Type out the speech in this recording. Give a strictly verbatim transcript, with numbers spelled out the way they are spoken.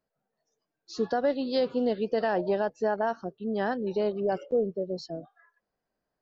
Zutabegileekin egitera ailegatzea da, jakina, nire egiazko interesa.